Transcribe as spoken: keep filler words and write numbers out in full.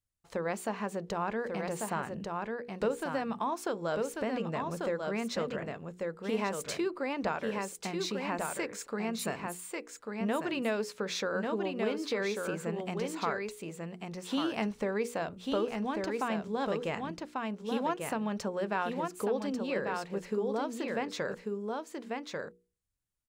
Theresa has a daughter Theresa and a son. Has a daughter and Both a son. of them also love Both spending them, them with their grandchildren. Them with their grandchildren. He has two granddaughters. He has two and she has six grandsons. She has six grandsons. Nobody knows for sure Nobody who will win Jerry's sure season and his heart. Season and his he heart. and Theresa he both and want Theresa to find love again. Want to find love he wants again. someone to live out he his golden years with who loves adventure. Who loves adventure.